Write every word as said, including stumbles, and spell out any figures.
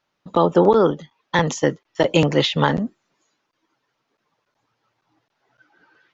"About the world," answered the Englishman.